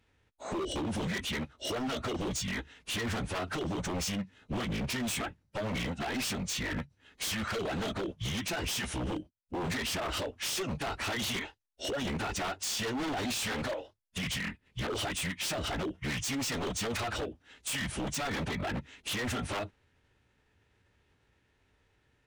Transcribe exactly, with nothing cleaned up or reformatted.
护红做乐天欢乐购物节，天润发购物中心为您甄选，帮您来省钱，吃喝玩乐购一站式服务。五月十二号盛大开业，欢迎大家前来选购。地址：瑶海区上海路与金线路交叉口，巨福家园北门，天润发。